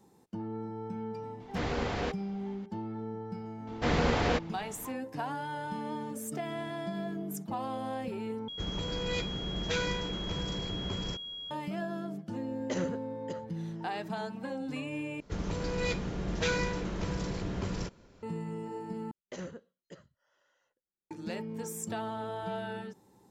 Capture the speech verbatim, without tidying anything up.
My sukkah stands quiet, eye of blue. I've hung the leaves. Let the stars